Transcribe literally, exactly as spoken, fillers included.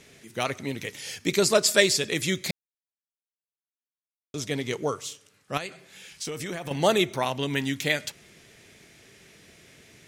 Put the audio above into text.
You've got to communicate. Because let's face it, if you can't, it's going to get worse, right? So if you have a money problem and you can't